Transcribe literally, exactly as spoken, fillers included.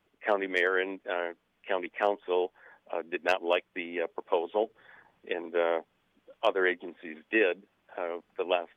county mayor and uh, county council uh, did not like the uh, proposal, and uh, other agencies did. Uh, the last